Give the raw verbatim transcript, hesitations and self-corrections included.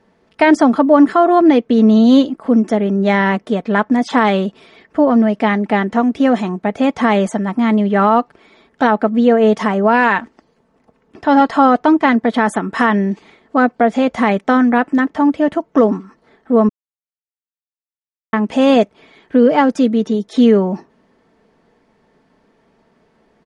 การส่งขบวนเข้าร่วมในปีนี้คุณจริญญาเกียรติลับณชัยผู้อำนวยการการท่องเที่ยวแห่งประเทศไทยสำนักงานนิวยอร์กกล่าวกับ วี โอ เอ ไทยว่าททท.ต้องการประชาสัมพันธ์ว่าประเทศไทยต้อนรับนักท่องเที่ยวทุกกลุ่มรวมทางเพศหรือ แอล จี บี ที คิว